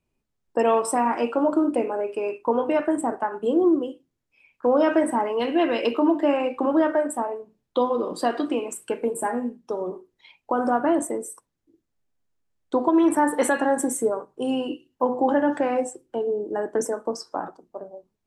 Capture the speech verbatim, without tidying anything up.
Pero, o sea, es como que un tema de que, ¿cómo voy a pensar también en mí? ¿Cómo voy a pensar en el bebé? Es como que, ¿cómo voy a pensar en todo? O sea, tú tienes que pensar en todo. Cuando a veces tú comienzas esa transición y ocurre lo que es el- la depresión postparto, por ejemplo.